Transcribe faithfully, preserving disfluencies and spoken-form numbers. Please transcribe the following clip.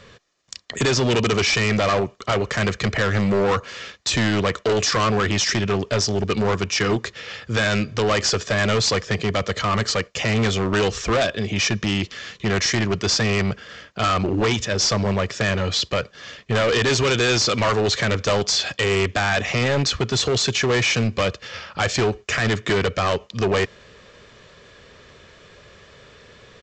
It is a little bit of a shame that I'll, I will kind of compare him more to like Ultron, where he's treated as a little bit more of a joke than the likes of Thanos. Like thinking about the comics, like Kang is a real threat and he should be, you know, treated with the same um, weight as someone like Thanos. But, you know, it is what it is. Marvel was kind of dealt a bad hand with this whole situation, but I feel kind of good about the way